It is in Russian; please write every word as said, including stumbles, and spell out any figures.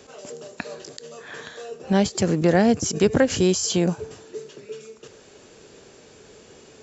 настя выбирает себе профессию.